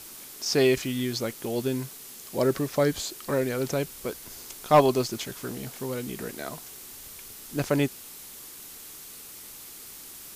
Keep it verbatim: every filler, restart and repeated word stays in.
say if you use like golden waterproof pipes or any other type, but cobble does the trick for me for what I need right now. And if I need